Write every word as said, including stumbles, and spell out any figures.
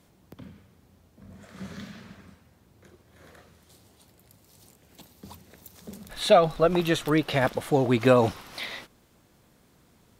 So let me just recap before we go.